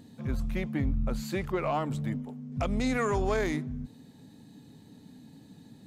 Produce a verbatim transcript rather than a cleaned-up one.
is keeping a secret arms depot a meter away